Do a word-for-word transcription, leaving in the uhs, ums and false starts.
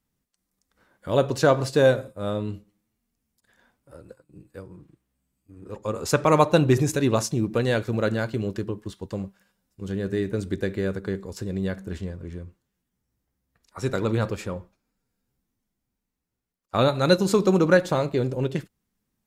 Jo, ale potřeba prostě um, jo, separovat ten biznis, který vlastní úplně a k tomu dát nějaký multiple, plus potom samozřejmě ty, ten zbytek je takový jako oceněný nějak tržně, takže asi takhle bych na to šel. Ale na, na netu jsou k tomu dobré články, ono těch